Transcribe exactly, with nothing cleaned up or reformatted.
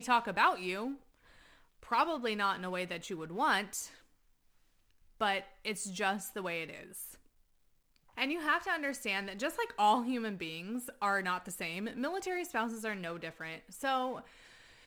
talk about you, probably not in a way that you would want, but it's just the way it is. And you have to understand that just like all human beings are not the same, military spouses are no different. So